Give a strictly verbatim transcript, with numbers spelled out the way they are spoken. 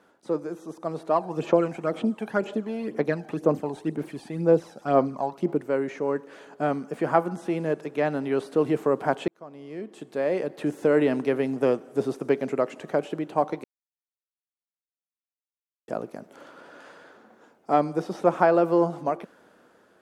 So this is going to start with a short introduction to CouchDB. Again, please don't fall asleep if you've seen this. Um, I'll keep it very short. Um, if you haven't seen it, again, and you're still here for ApacheCon E U, today at two thirty, I'm giving the, this is the big introduction to CouchDB talk again. again. Um, this is the high-level market.